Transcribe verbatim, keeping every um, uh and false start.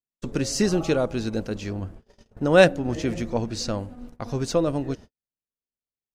Precisam tirar a presidenta Dilma. Não é por motivo de corrupção. A corrupção nós vamos